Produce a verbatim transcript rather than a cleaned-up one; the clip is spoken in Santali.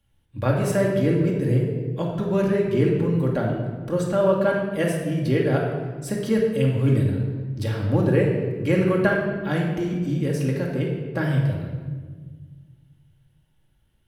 ᱵᱟᱨᱜᱮᱥᱟᱭ ᱜᱮᱞ ᱢᱤᱛ ᱨᱮ ᱚᱠᱴᱳᱵᱚᱨ ᱨᱮ ᱜᱮᱞ ᱯᱩᱱ ᱜᱚᱴᱟᱝ ᱯᱨᱚᱥᱛᱟᱵ ᱟᱠᱟᱱ ᱮᱥ ᱤ ᱡᱮᱰ ᱟᱜ ᱥᱟᱹᱠᱭᱟᱹᱛ ᱮᱢ ᱦᱩᱭ ᱞᱮᱱᱟ, ᱡᱟᱦᱟᱸ ᱢᱩᱫᱽᱨᱮ ᱜᱮᱞ ᱜᱚᱴᱟᱝ ᱟᱭ ᱴᱤ ᱤ ᱮᱥ ᱞᱮᱠᱟᱛᱮ ᱛᱟᱦᱮᱸ ᱠᱟᱱᱟ ᱾